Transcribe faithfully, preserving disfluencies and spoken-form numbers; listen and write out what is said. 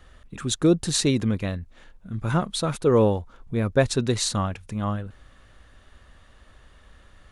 It was good to see them again, and perhaps after all we are better this side of the island.